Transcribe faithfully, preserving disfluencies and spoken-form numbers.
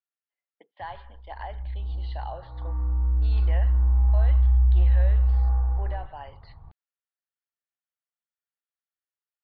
bezeichnet der altgriechische Ausdruck Ile, Holz, Gehölz oder Wald.